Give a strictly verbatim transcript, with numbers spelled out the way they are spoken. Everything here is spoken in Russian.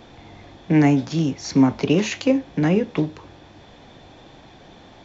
найди смотрешки на ютуб